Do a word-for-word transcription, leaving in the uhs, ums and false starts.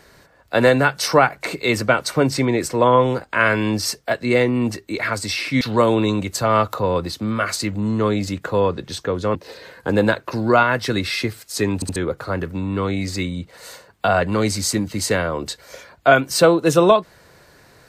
And then that track is about twenty minutes long, and at the end it has this huge droning guitar chord, this massive noisy chord that just goes on, and then that gradually shifts into a kind of noisy, uh, noisy synthy sound. Um, so there's a lot.